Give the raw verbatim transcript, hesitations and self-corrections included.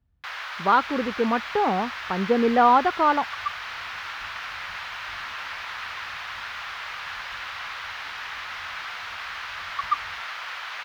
வாக்குறுதிக்கு மட்டும் பஞ்சமில்லாத காலம்.